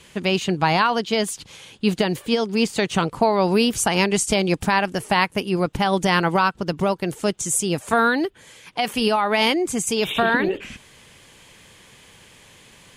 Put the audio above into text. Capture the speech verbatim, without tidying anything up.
conservation biologist. You've done field research on coral reefs. I understand you're proud of the fact that you rappelled down a rock with a broken foot to see a fern, F E R N, to see a fern.